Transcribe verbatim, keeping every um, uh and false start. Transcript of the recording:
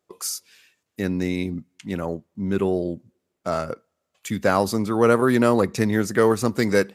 books in the, you know, middle uh, two thousands or whatever, you know, like ten years ago or something, that